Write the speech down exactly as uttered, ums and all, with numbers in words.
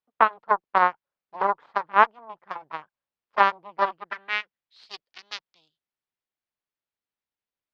ꯄꯥꯡꯊꯣꯛꯄ ꯂꯣꯛ ꯁꯚꯥꯒꯤ ꯃꯤꯈꯜꯗ ꯆꯥꯟꯗꯤꯒꯔꯒꯤꯗꯃꯛ ꯁꯤꯠ ꯑꯃ ꯄꯤ꯫